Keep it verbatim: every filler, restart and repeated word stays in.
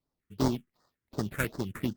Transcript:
beat Kentucky and Pete